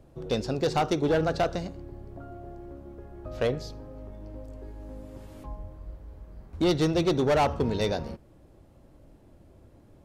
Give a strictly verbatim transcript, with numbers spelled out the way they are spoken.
Tension के साथ ही गुजारना चाहते हैं? फ्रेंड्स, ये जिंदगी दोबारा आपको मिलेगा नहीं।